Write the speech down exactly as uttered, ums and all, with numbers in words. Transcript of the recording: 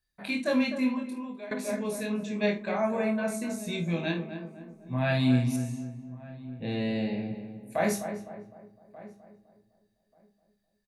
Aqui também tem muito lugar que se você não tiver carro é inacessível, né? Mas é, faz